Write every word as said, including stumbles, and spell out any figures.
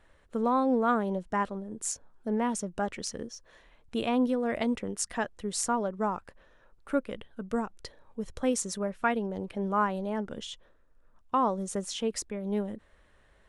The long line of battlements, the massive buttresses, the angular entrance cut through solid rock, crooked, abrupt, with places where fighting men can lie in ambush. All is as Shakespeare knew it.